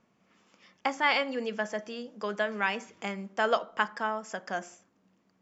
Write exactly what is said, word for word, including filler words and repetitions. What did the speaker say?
S I M University Golden Rise and Telok Paku Circus